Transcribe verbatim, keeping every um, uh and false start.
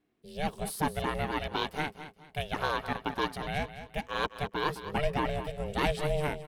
یہ غصہ دلانے والی بات ہے کہ یہاں آ کر پتا چلے کہ آپ کے پاس بڑی گاڑیوں کی گنجائش نہیں ہے۔